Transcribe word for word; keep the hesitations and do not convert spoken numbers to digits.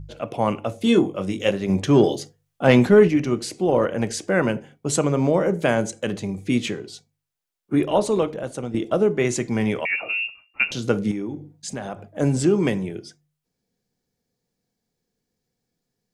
upon a few of the editing tools. I encourage you to explore and experiment with some of the more advanced editing features. We also looked at some of the other basic menu options, such as the View, Snap, and Zoom menus.